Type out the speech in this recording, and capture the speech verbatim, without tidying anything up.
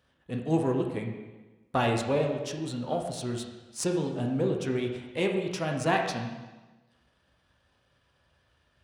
In overlooking, by his well-chosen officers, civil and military, every transaction